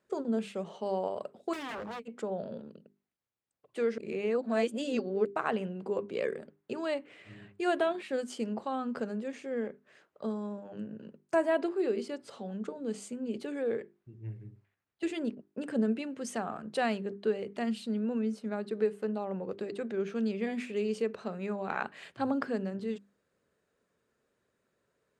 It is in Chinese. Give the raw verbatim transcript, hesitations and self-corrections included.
动的时候会有那种，就是也会义无霸凌过别人，因为因为当时的情况可能就是，嗯，大家都会有一些从众的心理，就是嗯嗯嗯就是你你可能并不想站一个队，但是你莫名其妙就被分到了某个队，就比如说你认识的一些朋友啊，他们可能就